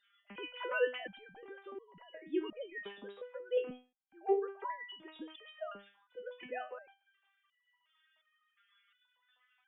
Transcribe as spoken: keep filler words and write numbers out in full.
You will get your dismissal from me. You will require to dismiss yourself from the sky.